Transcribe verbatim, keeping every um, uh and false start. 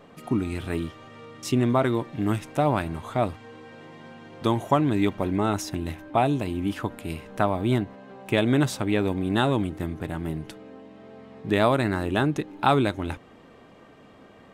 y reí. Sin embargo, no estaba enojado. Don Juan me dio palmadas en la espalda y dijo que estaba bien, que al menos había dominado mi temperamento. De ahora en adelante, habla con las